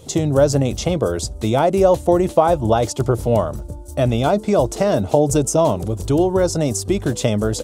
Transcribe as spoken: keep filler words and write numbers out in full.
tuned resonate chambers the I D L forty-five likes to perform. And the I P L ten holds its own with dual resonate speaker chambers